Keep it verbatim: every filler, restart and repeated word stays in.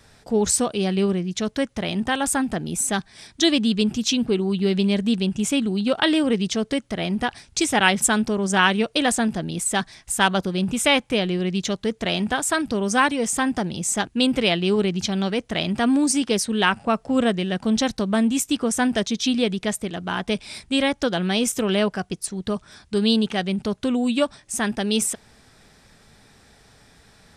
Corso e alle ore diciotto e trenta la Santa Messa. Giovedì venticinque luglio e venerdì ventisei luglio alle ore diciotto e trenta ci sarà il Santo Rosario e la Santa Messa. Sabato ventisette alle ore diciotto e trenta Santo Rosario e Santa Messa, mentre alle ore diciannove e trenta musiche sull'acqua a cura del concerto bandistico Santa Cecilia di Castellabate, diretto dal maestro Leo Capezzuto. Domenica ventotto luglio Santa Messa